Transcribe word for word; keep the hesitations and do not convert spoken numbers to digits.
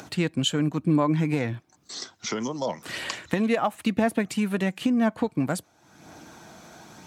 Hirten. Schönen guten Morgen, Herr Gehl. Schönen guten Morgen. Wenn wir auf die Perspektive der Kinder gucken, was